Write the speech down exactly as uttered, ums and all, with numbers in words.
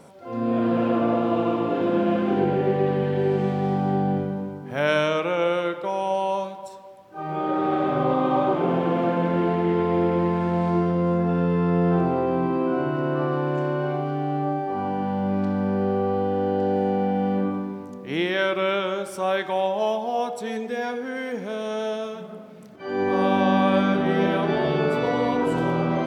Herre Gott, Ehre sei Gott in der Höhe, weil er uns